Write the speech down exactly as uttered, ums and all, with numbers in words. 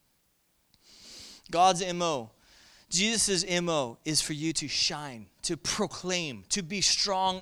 God's M O, Jesus' M O is for you to shine, to proclaim, to be strong